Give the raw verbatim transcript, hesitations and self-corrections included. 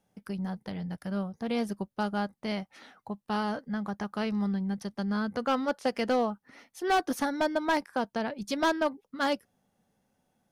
になってるんだけど、とりあえず ごパーセント があって、ごパーセント なんか高いものになっちゃったなとか思ってたけど、その後さんまんのマイク買ったらいちまんのマイク